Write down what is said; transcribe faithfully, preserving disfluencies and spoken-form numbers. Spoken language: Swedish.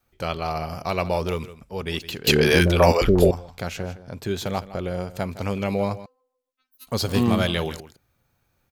alla, alla badrum. Och det gick det la väl på kanske en tusenlapp eller femtonhundra månad. Och så fick mm. man välja olika.